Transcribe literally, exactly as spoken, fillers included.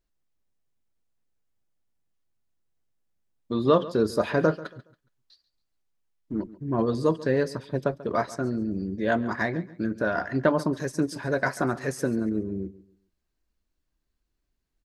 بالظبط صحتك. ما بالظبط هي صحتك تبقى احسن، دي اهم حاجه. ان انت انت مثلا بتحس ان صحتك احسن، هتحس ان ال...